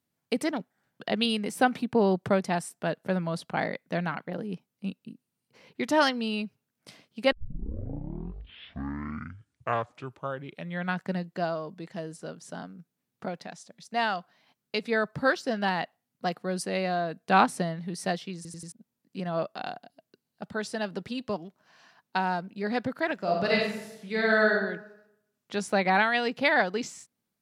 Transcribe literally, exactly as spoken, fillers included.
it didn't, I mean, some people protest, but for the most part, they're not really. You're telling me you get after party and you're not going to go because of some protesters. Now, if you're a person that, like Rosaria Dawson, who says she's, you know, uh, a person of the people, um, you're hypocritical. But if you're just like, I don't really care, at least